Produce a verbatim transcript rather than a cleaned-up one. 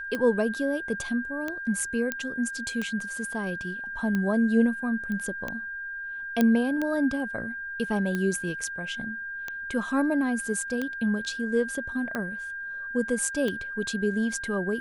It will regulate the temporal and spiritual institutions of society upon one uniform principle, and man will endeavor, if I may use the expression, to harmonize the state in which he lives upon earth with the state which he believes to await